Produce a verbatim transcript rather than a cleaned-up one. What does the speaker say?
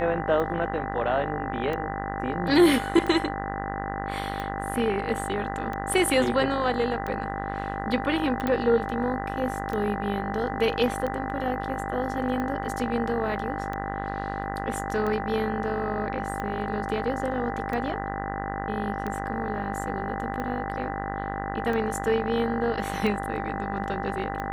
aventados una temporada en un día, ¿no? Sí, es cierto. Sí, sí, es sí, bueno, vale la pena. Yo, por ejemplo, lo último que estoy viendo de esta temporada que ha estado saliendo, estoy viendo varios. Estoy viendo este, Los Diarios de la Boticaria, eh, que es como la segunda temporada, creo. Y también estoy viendo, estoy viendo un montón de series.